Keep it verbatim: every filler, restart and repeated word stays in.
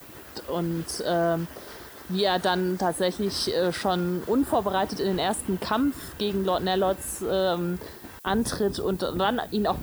und ähm, wie er dann tatsächlich äh, schon unvorbereitet in den ersten Kampf gegen Lord Naloth ähm, antritt und dann ihn auch